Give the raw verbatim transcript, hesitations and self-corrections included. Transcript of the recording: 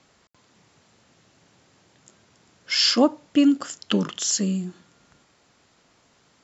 шоппинг в турции